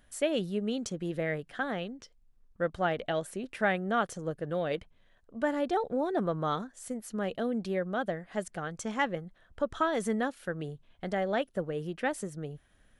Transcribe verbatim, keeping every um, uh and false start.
"Say, you mean to be very kind," replied Elsie, trying not to look annoyed. "But I don't want a mamma, since my own dear mother has gone to heaven. Papa is enough for me, and I like the way he dresses me."